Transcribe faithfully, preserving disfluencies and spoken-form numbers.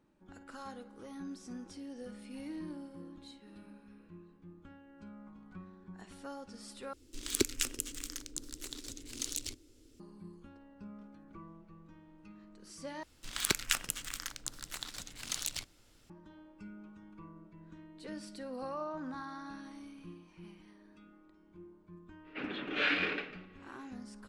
I caught a glimpse into the future. I felt a stroke. To set just to hold my hand. I'm as